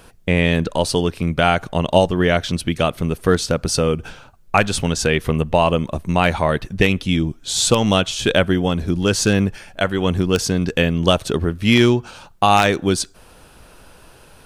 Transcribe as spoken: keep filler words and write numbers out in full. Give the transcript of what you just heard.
and also looking back on all the reactions we got from the first episode, I just want to say from the bottom of my heart, thank you so much to everyone who listened, everyone who listened and left a review. I was